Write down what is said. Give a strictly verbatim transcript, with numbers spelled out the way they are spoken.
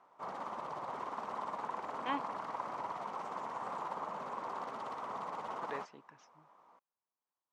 Mm, pobrecitas.